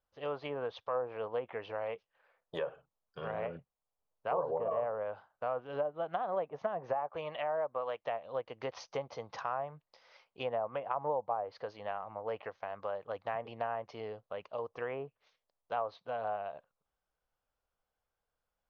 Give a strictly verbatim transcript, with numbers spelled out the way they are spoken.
It was either the Spurs or the Lakers, right? Yeah. Right. Uh, that was a good era. That was that, not like it's not exactly an era, but like that, like a good stint in time. You know, I'm a little biased because you know I'm a Laker fan, but like ninety-nine to like oh three, that was the. Uh,